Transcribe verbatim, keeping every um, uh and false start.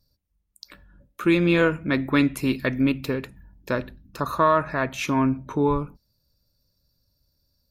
Premier McGuinty admitted that Thakar had shown poor